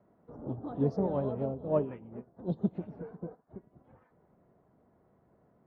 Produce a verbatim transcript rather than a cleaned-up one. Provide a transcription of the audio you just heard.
耶穌愛你啊，愛你嘅。